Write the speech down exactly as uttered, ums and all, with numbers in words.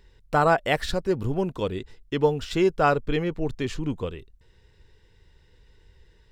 তারা একসাথে ভ্রমণ করে এবং সে তার প্রেমে পড়তে শুরু করে।